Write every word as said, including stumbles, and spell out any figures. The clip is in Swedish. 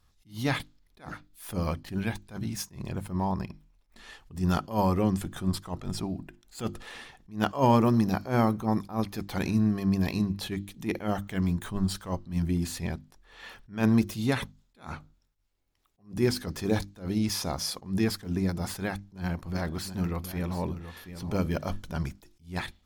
hjärta för tillrättavisning eller förmaning och dina öron för kunskapens ord. Så att mina öron, mina ögon, allt jag tar in med mina intryck, det ökar min kunskap, min vishet. Men mitt hjärta, om det ska tillrättavisas, om det ska ledas rätt när jag är på väg att snurra åt fel håll, så behöver jag öppna mitt hjärta.